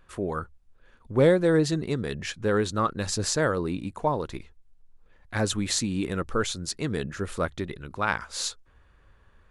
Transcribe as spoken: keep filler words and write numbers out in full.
four. Where there is an image, there is not necessarily equality, as we see in a person's image reflected in a glass.